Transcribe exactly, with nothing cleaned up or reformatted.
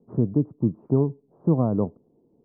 Cette expulsion sera lente.